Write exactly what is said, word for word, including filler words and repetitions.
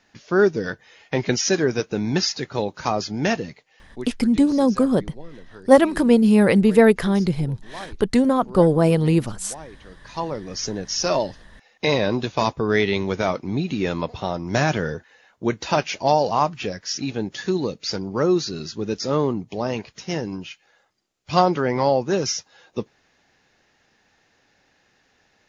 further and consider that the mystical cosmetic it can do no good. Let him come in here and be very kind to him, but do not go away and leave us. Light or colorless in itself, and if operating without medium upon matter, would touch all objects, even tulips and roses, with its own blank tinge. Pondering all this, the